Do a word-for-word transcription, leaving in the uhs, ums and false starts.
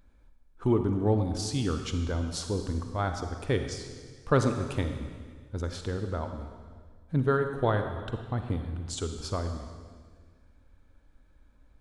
who had been rolling a sea urchin down the sloping glass of a case, presently came, as I stared about me, and very quietly took my hand and stood beside me.